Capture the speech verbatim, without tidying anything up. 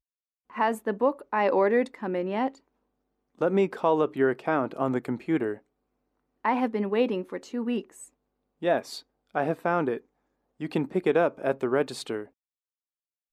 Has the book I ordered come in yet? Let me call up your account on the computer. I have been waiting for two weeks. Yes, I have found it. You can pick it up at the register.